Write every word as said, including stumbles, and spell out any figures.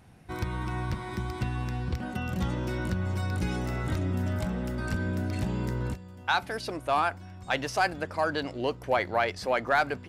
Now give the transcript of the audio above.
After some thought, I decided the car didn't look quite right, so I grabbed a